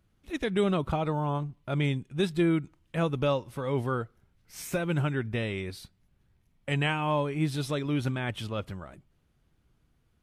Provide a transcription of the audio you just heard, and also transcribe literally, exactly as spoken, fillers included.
You think they're doing Okada wrong? I mean, this dude held the belt for over seven hundred days, and now he's just like losing matches left and right.